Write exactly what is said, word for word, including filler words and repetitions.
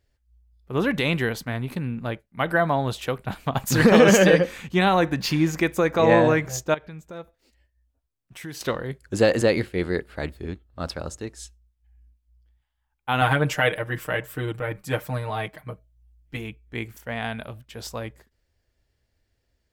But those are dangerous, man. You can like my grandma almost choked on mozzarella stick. You know how like the cheese gets like all yeah. like stuck and stuff. True story. Is that is that your favorite fried food? Mozzarella sticks? I don't know. I haven't tried every fried food, but I definitely like. I'm a big big fan of just like